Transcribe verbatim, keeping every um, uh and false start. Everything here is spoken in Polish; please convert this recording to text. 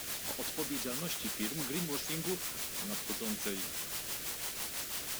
O odpowiedzialności firm, greenwashingu, nadchodzącej